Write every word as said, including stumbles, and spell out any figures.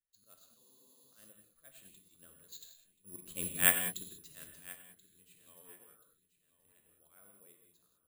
Thus, no sign of depression to be noticed when we came back into the tent after finishing our work. They had a while away from time.